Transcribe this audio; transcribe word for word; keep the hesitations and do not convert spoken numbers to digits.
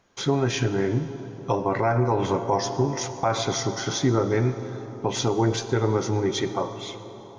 Al seu naixement, el barranc dels Apòstols passa successivament pels següents termes municipals.